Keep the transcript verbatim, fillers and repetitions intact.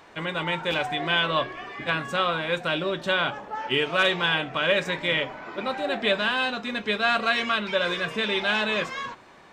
tremendamente lastimado, cansado de esta lucha. Y Rayman parece que pues no tiene piedad, no tiene piedad Rayman de la dinastía Linares.